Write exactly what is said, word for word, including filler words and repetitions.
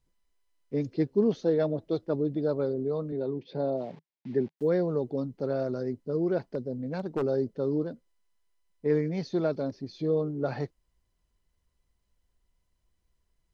en que cruza, digamos, toda esta política de rebelión y la lucha del pueblo contra la dictadura hasta terminar con la dictadura, el inicio de la transición, las